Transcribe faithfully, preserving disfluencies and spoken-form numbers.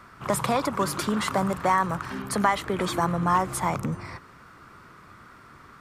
Das Kältebus-Team spendet Wärme, zum Beispiel durch warme Mahlzeiten.